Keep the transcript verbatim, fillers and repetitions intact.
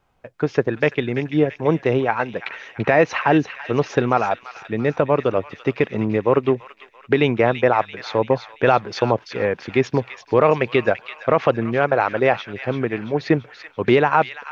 قصه الباك اليمين ديت منتهيه عندك. انت عايز حل في نص الملعب، لان انت برضه لو تفتكر ان برضه بيلينجهام بيلعب باصابه، بيلعب باصابه في في جسمه، ورغم كده رفض انه يعمل عمليه عشان يكمل الموسم، وبيلعب